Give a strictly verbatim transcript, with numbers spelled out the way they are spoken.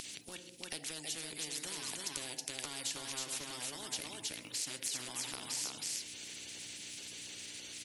What, what adventure is that, that, that I shall have for my lodging, said Sir Marhaus.